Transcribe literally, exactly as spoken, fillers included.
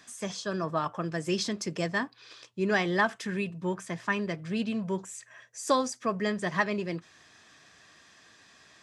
session of our conversation together. You know, I love to read books. I find that reading books solves problems that haven't even